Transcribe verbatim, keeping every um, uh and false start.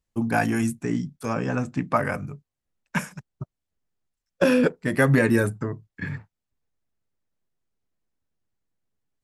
un gallo, ¿viste? Y todavía la estoy pagando. ¿Qué cambiarías tú?